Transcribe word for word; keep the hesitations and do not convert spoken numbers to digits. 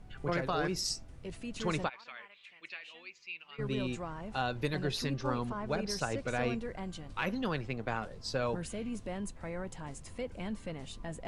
which I'd always it features twenty-five. Sorry, which I'd always seen on the drive, uh, Vinegar Syndrome website, but I I didn't know anything about it. So Mercedes-Benz prioritized fit and finish as